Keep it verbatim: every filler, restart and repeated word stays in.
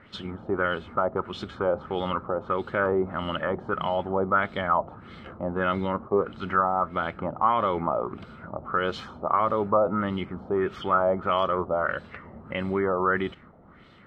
So you can see there it's backup was successful. I'm going to press OK. I'm going to exit all the way back out, and then I'm going to put the drive back in auto mode. I press the auto button, and you can see it flags auto there, and we are ready to